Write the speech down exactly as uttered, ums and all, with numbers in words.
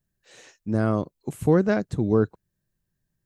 Now, for that to work